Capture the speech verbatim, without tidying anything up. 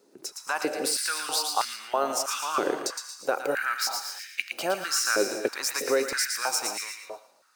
that it bestows on one's heart, that perhaps it can be said it is the greatest blessing